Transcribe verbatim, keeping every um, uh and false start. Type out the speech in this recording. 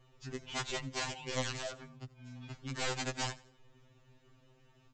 to the kitchen down here. You go to the back.